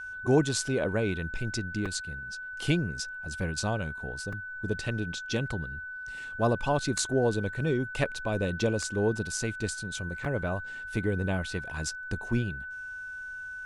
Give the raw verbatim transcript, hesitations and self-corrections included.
gorgeously arrayed in painted deerskins, kings, as Verrazzano calls them, with attendant gentlemen, while a party of squaws in a canoe, kept by their jealous lords at a safe distance from the caravel, figure in the narrative as the Queen.